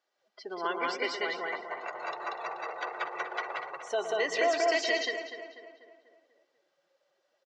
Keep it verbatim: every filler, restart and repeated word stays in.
to the longer stitches. So this row of stitches